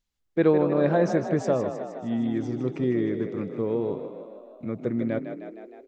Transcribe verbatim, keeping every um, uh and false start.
pero no deja de ser pesado y eso es lo que de pronto no termina.